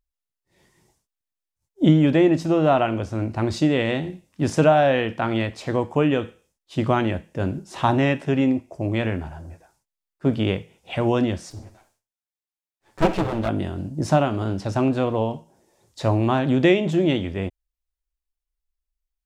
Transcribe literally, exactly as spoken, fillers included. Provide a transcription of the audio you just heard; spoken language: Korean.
이 유대인의 지도자라는 것은 당시에 이스라엘 땅의 최고 권력 기관이었던 사내들인 공회를 말합니다. 거기에 회원이었습니다. 그렇게 본다면 이 사람은 세상적으로 정말 유대인 중에 유대인,